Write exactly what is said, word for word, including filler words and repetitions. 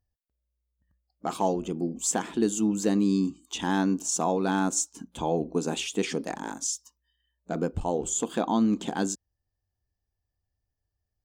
و خواجه بوسهل زوزنی چند سال است تا گذشته شده است و به پاسخ آن که از